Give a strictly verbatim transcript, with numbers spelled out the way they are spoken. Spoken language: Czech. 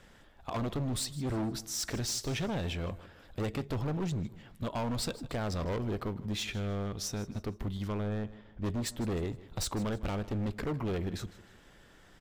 A ono to musí růst skrz to želé, že jo? A jak je tohle možný? No a ono se ukázalo, jako když se na to podívali v jedné studii a zkoumali právě ty mikroglie, které jsou